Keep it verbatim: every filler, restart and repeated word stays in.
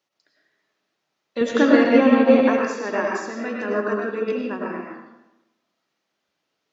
Euskal Herrian ere ari zara zenbait abokaturekin lanean.